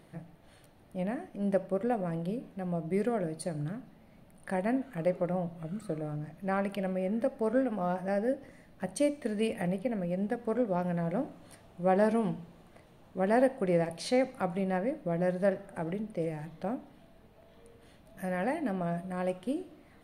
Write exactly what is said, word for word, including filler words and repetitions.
ஏன்னா இந்த பொருளை வாங்கி நம்ம பீரோவில் வச்சோம்னா கடன் அடைப்படும் அப்படின்னு சொல்லுவாங்க. நாளைக்கு நம்ம எந்த பொருள், அதாவது அட்சய திருதி அன்றைக்கி நம்ம எந்த பொருள் வாங்கினாலும் வளரும், வளரக்கூடியது. அக்ஷயம் அப்படின்னாவே வளருதல் அப்படின்னு தெரிய அர்த்தம். அதனால் நம்ம நாளைக்கு